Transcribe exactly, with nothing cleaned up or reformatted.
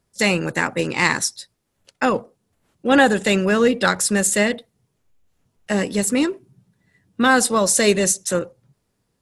saying without being asked. Oh, one other thing, Willie, Doc Smith said. Uh, yes, ma'am? Might as well say this to